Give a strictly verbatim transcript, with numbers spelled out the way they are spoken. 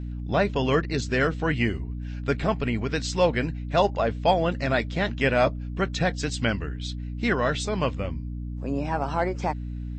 Life Alert is there for you. The company, with its slogan, "Help, I've fallen and I can't get up," protects its members. Here are some of them. When you have a heart attack,